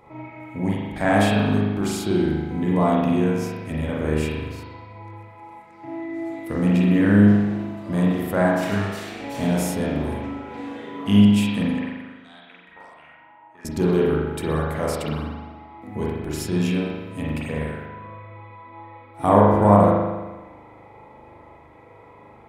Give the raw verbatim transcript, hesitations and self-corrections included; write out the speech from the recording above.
We passionately pursue new ideas and innovations. From engineering, manufacturing, and assembly, each and every is delivered to our customer with precision and care. Our product